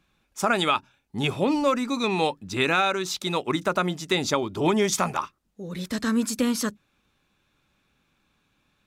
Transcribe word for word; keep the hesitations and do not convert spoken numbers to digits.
さらには日本の陸軍もジェラール式の折りたたみ自転車を導入したんだ。折りたたみ自転車